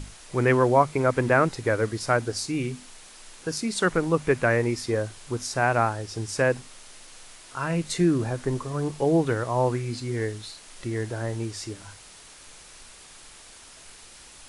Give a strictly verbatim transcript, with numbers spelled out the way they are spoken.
When they were walking up and down together beside the sea, the sea serpent looked at Dionysia with sad eyes and said, "I too have been growing older all these years, dear Dionysia."